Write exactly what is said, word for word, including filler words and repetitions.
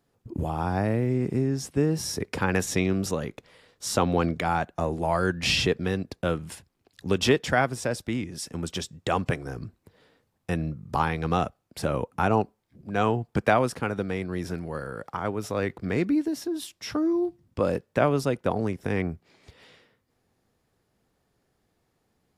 why is this? It kind of seems like someone got a large shipment of legit Travis S Bs and was just dumping them and buying them up. So I don't know, but that was kind of the main reason where I was like, maybe this is true, but that was like the only thing.